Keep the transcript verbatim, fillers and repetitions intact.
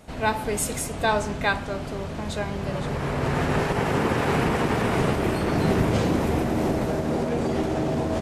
roughly sixty thousand cattle to Kanjar Indonesia.